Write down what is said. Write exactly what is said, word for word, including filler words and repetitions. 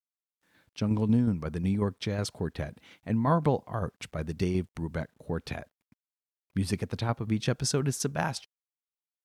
Jungle Noon by the New York Jazz Quartet, and Marble Arch by the Dave Brubeck Quartet. Music at the top of each episode is Sebastian